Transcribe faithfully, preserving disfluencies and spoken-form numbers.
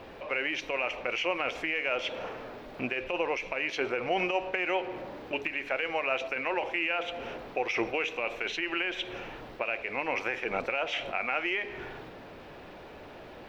Previsto las personas ciegas de todos los países del mundo, pero utilizaremos las tecnologías, por supuesto accesibles, para que no nos dejen atrás a nadie.